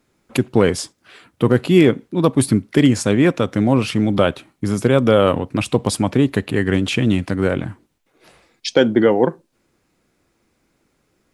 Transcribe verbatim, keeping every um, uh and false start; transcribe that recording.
Marketplace, то какие, ну, допустим, три совета ты можешь ему дать из разряда вот на что посмотреть, какие ограничения и так далее? Читать договор.